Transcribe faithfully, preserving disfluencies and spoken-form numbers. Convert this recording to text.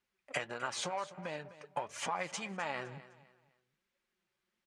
and an assortment of fighting men